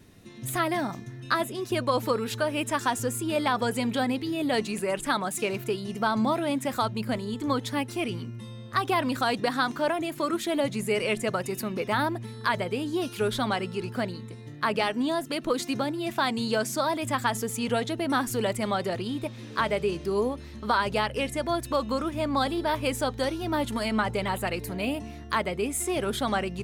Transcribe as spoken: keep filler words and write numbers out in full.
سلام، از اینکه با فروشگاه تخصصی لوازم جانبی لاجیزر تماس گرفته اید و ما رو انتخاب می‌کنید متشکریم. اگر می‌خواهید به همکاران فروش لاجیزر ارتباطتون بدم، عدد یک رو شماره گیری کنید. اگر نیاز به پشتیبانی فنی یا سوال تخصصی راجع به محصولات ما دارید، عدد دو، و اگر ارتباط با گروه مالی و حسابداری مجموعه مد نظرتونه، عدد سه رو شماره گیری